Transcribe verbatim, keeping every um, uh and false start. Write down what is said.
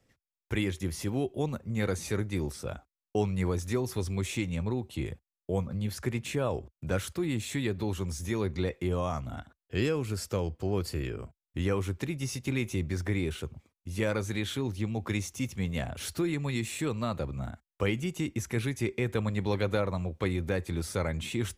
Прежде всего он не рассердился. Он не воздел с возмущением руки. Он не вскричал: «Да что еще я должен сделать для Иоанна? Я уже стал плотью. Я уже три десятилетия безгрешен. Я разрешил ему крестить меня. Что ему еще надобно? Пойдите и скажите этому неблагодарному поедателю саранчи,